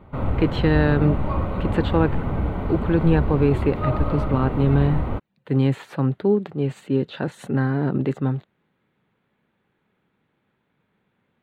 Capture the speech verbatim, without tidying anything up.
Keď, keď sa človek ukľudní a povie si, aj toto zvládneme, dnes som tu, dnes je čas na, dnes mám